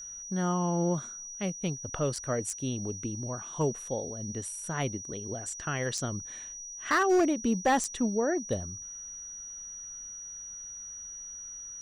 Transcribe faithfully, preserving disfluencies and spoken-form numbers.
No, I think the postcard scheme would be more hopeful and decidedly less tiresome. How would it be best to word them?